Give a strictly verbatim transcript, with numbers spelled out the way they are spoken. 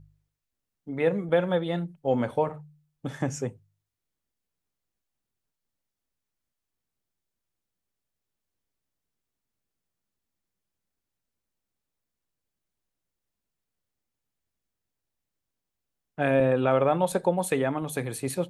Ver- verme bien o mejor. Sí. Eh, la verdad no sé cómo se llaman los ejercicios,